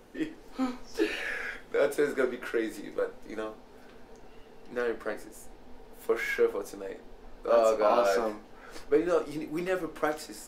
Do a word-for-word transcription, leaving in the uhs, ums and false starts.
That's it's gonna be crazy, but you know, now in practice, for sure for tonight. That's oh God. Awesome. But you know, you, we never practice